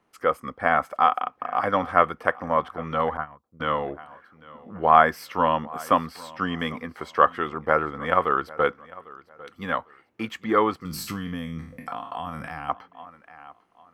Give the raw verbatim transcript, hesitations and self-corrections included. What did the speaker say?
discussed in the past, I, I don't have the technological know-how to know why strum, some streaming infrastructures are better than the others, but, you know, H B O has been streaming uh, on an app